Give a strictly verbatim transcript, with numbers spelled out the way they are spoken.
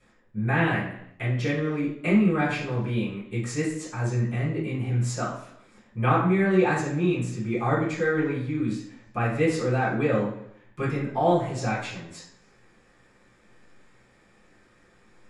Man, and generally any rational being, exists as an end in himself, not merely as a means to be arbitrarily used by this or that will, but in all his actions.